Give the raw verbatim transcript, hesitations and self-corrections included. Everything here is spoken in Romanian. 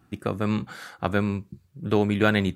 Adică avem, avem două milioane în